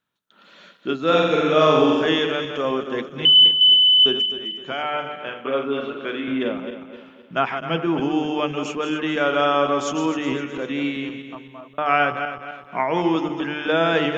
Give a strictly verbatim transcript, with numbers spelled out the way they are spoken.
Jazakallahu khairan to our technician Khan and brother Zakaria. نحمده ونصلي على رسوله الكريم. أما بعد أعوذ بالله